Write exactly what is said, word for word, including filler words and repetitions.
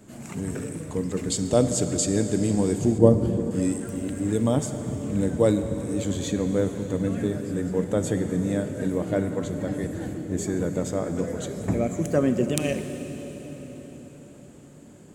eh, con representantes, el presidente mismo de FUCBA y, y, y demás, en el cual ellos hicieron ver justamente la importancia que tenía el bajar el porcentaje ese de la tasa al dos por ciento. Justamente el tema de